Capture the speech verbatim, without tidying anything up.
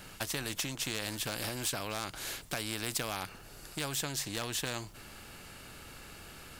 或者你專注享受享受啦。第二你就話憂傷時憂傷。